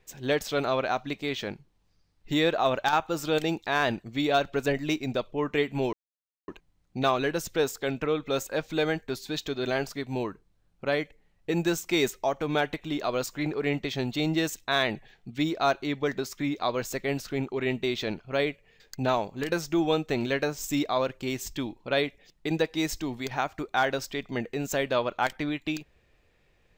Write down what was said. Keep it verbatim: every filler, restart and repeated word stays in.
Let's run our application. Here our app is running and we are presently in the portrait mode. Now let us press Ctrl plus F eleven to switch to the landscape mode. Right? In this case, automatically our screen orientation changes and we are able to see our second screen orientation. Right? Now let us do one thing. Let us see our case two. Right? In the case two, we have to add a statement inside our activity.